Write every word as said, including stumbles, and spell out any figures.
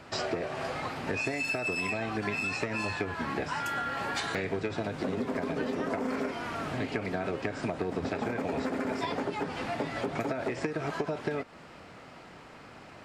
せんえんカードにまんえん組にせんえんの商品です。えー、ご乗車の記念にいかがでしょうか。興味のあるお客様、どうぞ車掌へお申し込みください。また エスエル 函館は